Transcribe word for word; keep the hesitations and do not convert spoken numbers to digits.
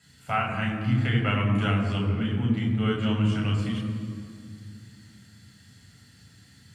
فرهنگی خیلی برام جذابه، اون دیدگاه جامعه شناسیش